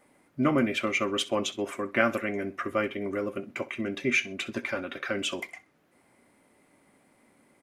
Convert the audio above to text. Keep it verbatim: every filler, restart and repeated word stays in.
Nominators are responsible for gathering and providing relevant documentation to the Canada Council.